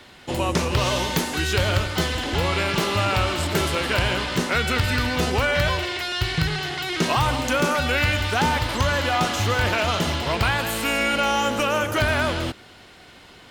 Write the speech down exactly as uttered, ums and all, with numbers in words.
But the love we shared wouldn't last cause I came and took you away. Underneath that graveyard trail, romancing on the grave.